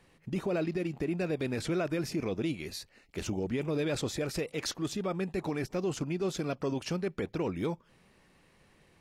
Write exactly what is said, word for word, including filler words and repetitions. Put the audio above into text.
Dijo a la líder interina de Venezuela, Delcy Rodríguez, que su gobierno debe asociarse exclusivamente con Estados Unidos en la producción de petróleo